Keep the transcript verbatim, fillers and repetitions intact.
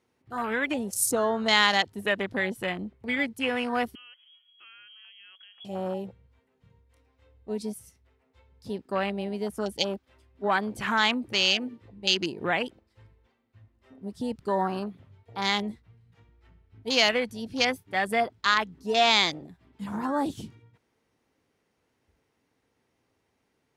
Oh, we were getting so mad at this other person. We were dealing with... Okay. We'll just keep going. Maybe this was a one-time thing. Maybe, right? We keep going. And the other D P S does it again. And we're like...